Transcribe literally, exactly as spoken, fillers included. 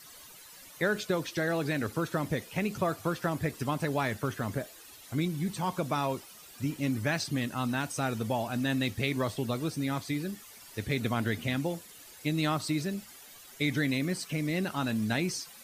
Eric Stokes, Jair Alexander, first-round pick. Kenny Clark, first-round pick. Devontae Wyatt, first-round pick. I mean, you talk about the investment on that side of the ball. And then they paid Russell Douglas in the offseason. They paid Devondre Campbell in the offseason. Adrian Amos came in on a nice